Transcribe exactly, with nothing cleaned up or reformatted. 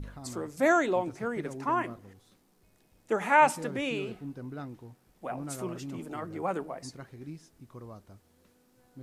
It's for a very long period of time. There has to be, well, it's foolish to even argue otherwise.